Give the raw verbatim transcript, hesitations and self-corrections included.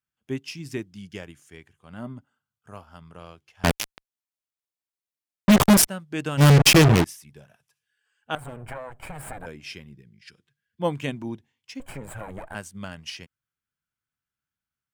به چیز دیگری فکر کنم راهم را کج. می‌خواستم بدانم چه حسی دارد. از آنجا چه صدایی شنیده می‌شد. ممکن بود چه چیزهایی از من شنید.